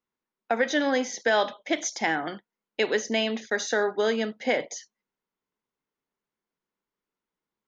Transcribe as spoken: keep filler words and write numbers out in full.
Originally spelled Pittstown, it was named for Sir William Pitt.